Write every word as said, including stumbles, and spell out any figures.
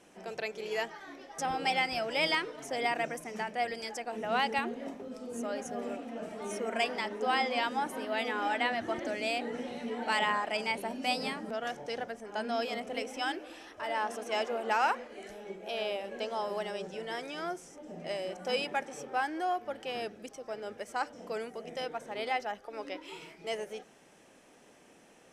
Con tranquilidad. Me llamo Melanie Ulela, soy la representante de la Unión Checoslovaca, soy su, su reina actual, digamos, y bueno, ahora me postulé para reina de Saez-Peña. Yo estoy representando hoy en esta elección a la sociedad yugoslava, eh, tengo bueno, veintiún años, eh, estoy participando porque, viste, cuando empezás con un poquito de pasarela ya es como que necesitas